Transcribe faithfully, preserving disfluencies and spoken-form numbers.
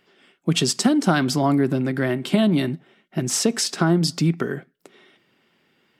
which is ten times longer than the Grand Canyon and six times deeper.